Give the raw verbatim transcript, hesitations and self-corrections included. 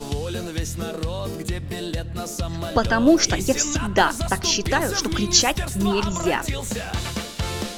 Весь народ, где билет на самолет. Потому что я всегда так считаю, что кричать нельзя.